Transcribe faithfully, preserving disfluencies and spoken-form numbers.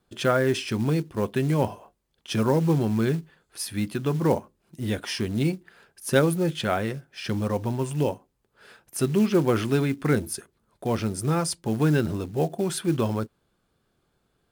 означає, що ми проти нього. Чи робимо ми в світі добро? Якщо ні, це означає, що ми робимо зло. Це дуже важливий принцип. Кожен з нас повинен глибоко усвідомити,